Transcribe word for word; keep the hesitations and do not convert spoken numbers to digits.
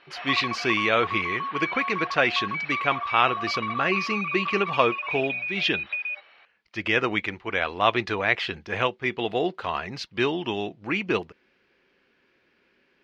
Vision C E O here with a quick invitation to become part of this amazing beacon of hope called Vision. Together we can put our love into action to help people of all kinds build or rebuild